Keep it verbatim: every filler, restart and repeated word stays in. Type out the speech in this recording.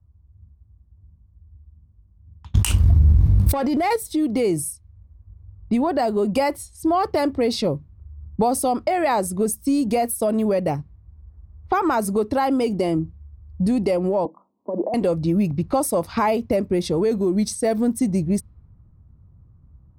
For the next few days, the weather go get small temperature, but some areas go still get sunny weather. Farmers go try make dem do dem work for the end of the week because of high temperature wey go reach seventy degrees